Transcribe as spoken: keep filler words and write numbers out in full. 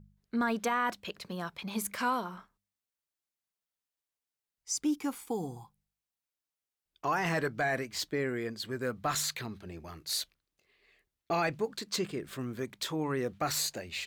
My dad picked me up in his car. Speaker four. I had a bad experience with a bus company once. I booked a ticket from Victoria bus station